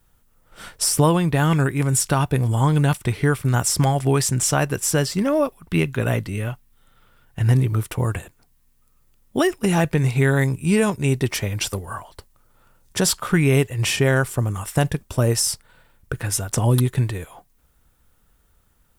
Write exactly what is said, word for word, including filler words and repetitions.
Slowing down or even stopping long enough to hear from that small voice inside that says, you know what would be a good idea? And then you move toward it. Lately, I've been hearing you don't need to change the world. Just create and share from an authentic place because that's all you can do.